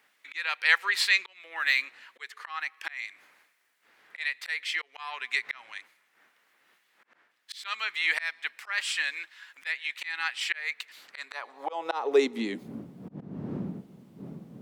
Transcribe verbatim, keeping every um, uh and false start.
You get up every single morning with chronic pain, and it takes you a while to get going. Some of you have depression that you cannot shake and that will not leave you.